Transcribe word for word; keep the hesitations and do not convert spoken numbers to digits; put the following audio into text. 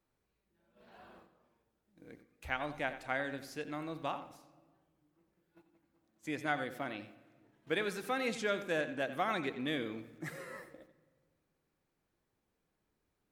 The cows got tired of sitting on those bottles. See, it's not very funny. But it was the funniest joke that, that Vonnegut knew.